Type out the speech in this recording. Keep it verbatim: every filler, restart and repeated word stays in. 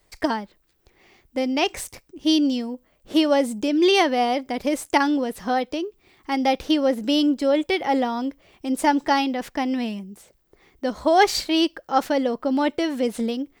car. The next he knew, he was dimly aware that his tongue was hurting and that he was being jolted along in some kind of conveyance. The hoarse shriek of a locomotive whistling